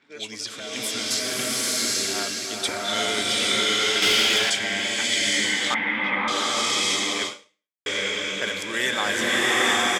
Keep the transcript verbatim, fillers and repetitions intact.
all these different influences um, begin to emerge, begin to actually kind of realizing